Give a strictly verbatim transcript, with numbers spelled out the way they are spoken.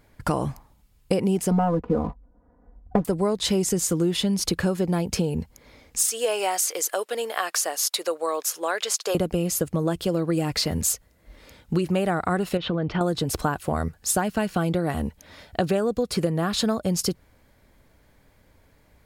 It needs a molecule. As the world chases solutions to covid nineteen, C A S is opening access to the world's largest database of molecular reactions. We've made our artificial intelligence platform, Sci-Fi Finder N, available to the National Institute